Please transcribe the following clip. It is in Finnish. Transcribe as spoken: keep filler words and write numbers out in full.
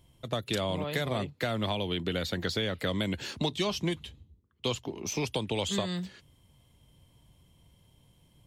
takia on voi, kerran voi. käynyt Halloween-bileissä, enkä sen jälkeen on mennyt. Mutta jos nyt, tuossa susta on tulossa... Mm.